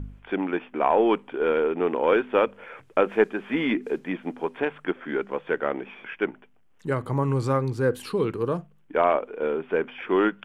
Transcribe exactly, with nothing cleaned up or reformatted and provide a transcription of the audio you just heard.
ziemlich laut äh, nun äußert, als hätte sie diesen Prozess geführt, was ja gar nicht stimmt. Ja, kann man nur sagen, selbst schuld, oder? Ja, äh, selbst schuld